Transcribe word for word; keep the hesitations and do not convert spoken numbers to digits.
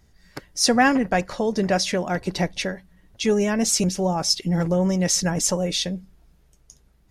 Surrounded by cold industrial architecture, Juliana seems lost in her loneliness and isolation.